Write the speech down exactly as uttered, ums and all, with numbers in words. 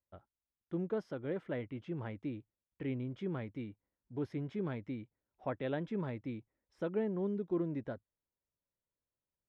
तुमकां सगळे फ्लायटीची म्हायती, ट्रेनींची म्हायती, बसींची म्हायती, हॉटेलांची म्हायती, सगळें नोंद करून दितात.